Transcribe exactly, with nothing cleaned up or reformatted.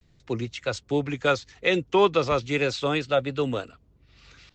políticas públicas em todas as direções da vida humana.